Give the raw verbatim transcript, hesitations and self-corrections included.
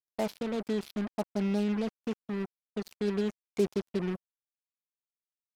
A special edition of "A Nameless Disease" was released digitally.